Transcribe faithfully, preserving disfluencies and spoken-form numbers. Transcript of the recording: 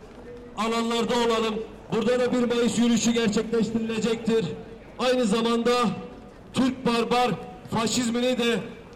alanlarda olalım. Burada da bir Mayıs yürüyüşü gerçekleştirilecektir. Aynı zamanda Türk barbar faşizmini de